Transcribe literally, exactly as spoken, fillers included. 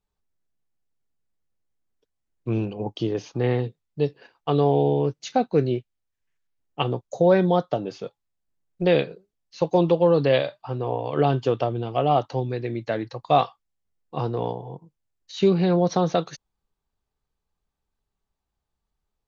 うん、大きいですね。で、あの、近くに、あの、公園もあったんです。で、そこんところで、あの、ランチを食べながら遠目で見たりとか、あの、周辺を散策し